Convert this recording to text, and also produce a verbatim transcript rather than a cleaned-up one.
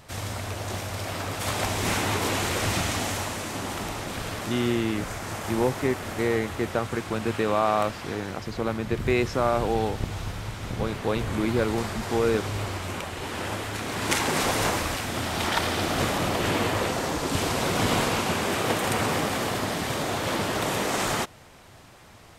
Y, y vos qué, qué, qué tan frecuente te vas, eh, haces solamente pesas o, o, in- o incluís algún tipo de...